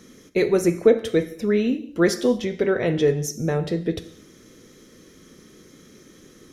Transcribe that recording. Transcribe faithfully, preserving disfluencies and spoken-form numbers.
It was equipped with three Bristol Jupiter engines mounted between